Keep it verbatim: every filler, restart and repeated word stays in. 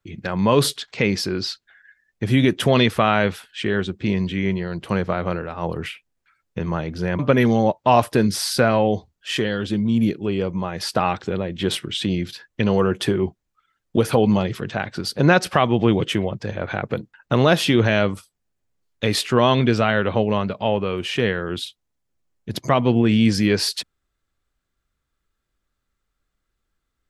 Now, most cases, if you get twenty-five shares of P and G and you're in twenty-five hundred dollars in my example, the company will often sell shares immediately of my stock that I just received in order to withhold money for taxes. And that's probably what you want to have happen. Unless you have a strong desire to hold on to all those shares, it's probably easiest